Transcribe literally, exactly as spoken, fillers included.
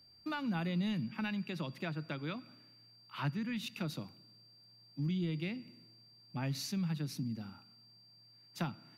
마지막 날에는 하나님께서 어떻게 하셨다고요? 아들을 시켜서 우리에게 말씀하셨습니다. 자,